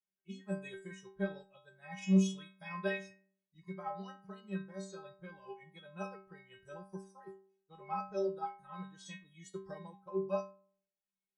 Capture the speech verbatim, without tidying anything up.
even the official pillow of the National Sleep Foundation. You can buy one premium best-selling pillow and get another premium pillow for free. Go to my pillow dot com and just simply use the promo code BUBBA.